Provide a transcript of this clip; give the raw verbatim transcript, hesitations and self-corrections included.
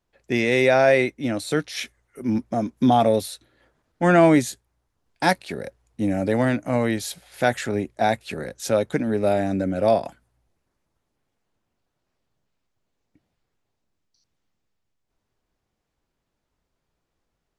The A I, you know, search m- um, models weren't always accurate. You know, they weren't always factually accurate, so I couldn't rely on them at all.